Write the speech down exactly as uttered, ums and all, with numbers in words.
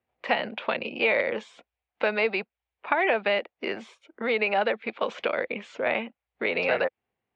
ten, twenty years. But maybe part of it is reading other people's stories, right? Reading right. other